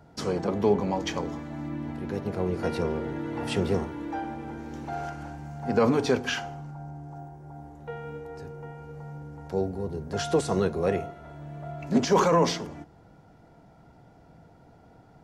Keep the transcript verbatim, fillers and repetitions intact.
своей так долго молчал? Напрягать никого не хотел. А в чем дело? И давно терпишь? Да полгода. Да что со мной говори? Ничего хорошего.